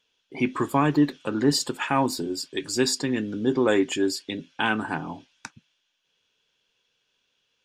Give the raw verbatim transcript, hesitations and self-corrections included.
He provided a list of houses existing in the Middle Ages in Anhaux.